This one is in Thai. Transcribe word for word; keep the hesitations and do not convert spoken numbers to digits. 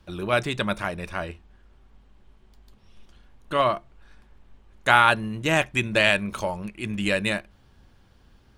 หรือว่าที่จะมาถ่ายในไทยก็การแยกดินแดนของอินเดียเนี่ย